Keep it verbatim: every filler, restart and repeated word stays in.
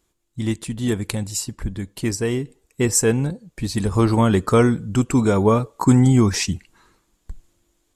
Il étudie avec un disciple de Keisei Eisen puis il rejoint l'école d'Utogawa Kuniyoshi.